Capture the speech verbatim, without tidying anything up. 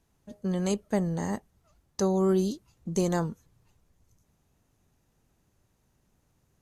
நினைப்பென்ன தோழி - தினம்